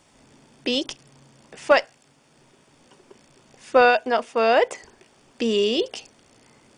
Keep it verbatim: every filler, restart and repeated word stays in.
beak, foot, foot, no foot, beak,